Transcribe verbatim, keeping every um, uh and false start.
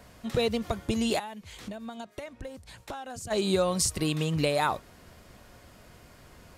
pwedeng pagpilian ng mga template para sa iyong streaming layout.